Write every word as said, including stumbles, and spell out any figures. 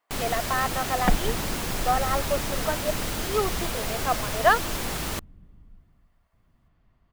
त्यसलाई पार्नका लागि दलालको शुल्क यति उचित हुनेछ भनेर